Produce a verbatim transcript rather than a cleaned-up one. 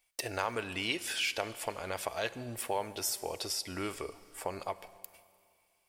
Der Name Lev stammt von einer veralteten Form des Wortes Löwe, von ab.